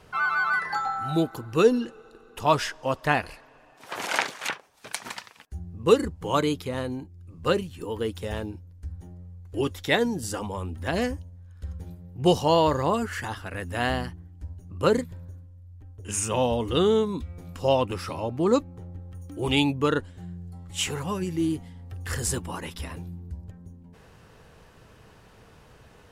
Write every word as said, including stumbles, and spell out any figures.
Muqbil tosh otar. Bir bor ekan, bir yo'q ekan. O'tgan zamonda Buxoro shahrida bir zolim podshoh bo'lib, uning bir chiroyli qizi bor ekan.